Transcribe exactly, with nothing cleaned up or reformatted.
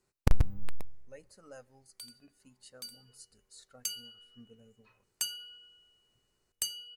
Later levels even feature monsters striking out from below the water.